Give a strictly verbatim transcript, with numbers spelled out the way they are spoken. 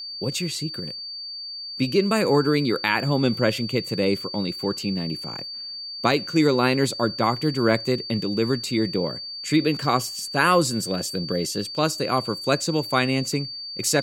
What's your secret? Begin by ordering your at-home impression kit today for only fourteen ninety-five. Byte Clear aligners are doctor-directed and delivered to your door. Treatment costs thousands less than braces, plus they offer flexible financing, accept